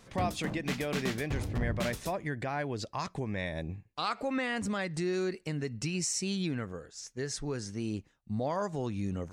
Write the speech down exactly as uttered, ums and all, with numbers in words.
Props for getting to go to the Avengers premiere, but I thought your guy was Aquaman. Aquaman's my dude in the D C universe. This was the Marvel universe.